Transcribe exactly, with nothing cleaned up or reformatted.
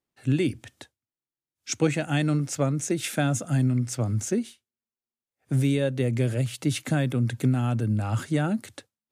lebt. Sprüche einundzwanzig, Vers einundzwanzig. Wer der Gerechtigkeit und Gnade nachjagt,